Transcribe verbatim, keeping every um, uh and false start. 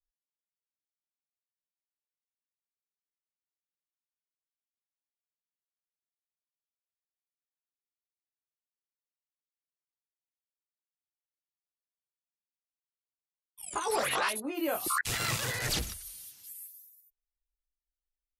Powered by Video.